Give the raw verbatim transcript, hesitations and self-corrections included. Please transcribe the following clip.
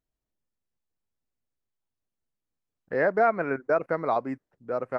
هي بيعمل، بيعرف يعمل عبيط، بيعرف